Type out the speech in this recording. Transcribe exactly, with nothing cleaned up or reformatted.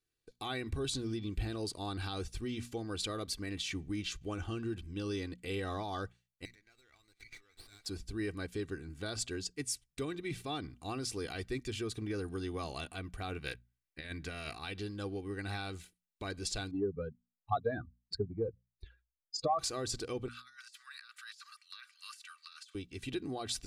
I am personally leading panels on how three former startups managed to reach one hundred million A R R, and another on the future of SaaS with three of my favorite investors. It's going to be fun. Honestly, I think the show's come together really well. I, I'm proud of it. And uh, I didn't know what we were going to have by this time of the year, but hot damn, it's going to be good. Stocks are set to open higher this morning after a somewhat lackluster last week. If you didn't watch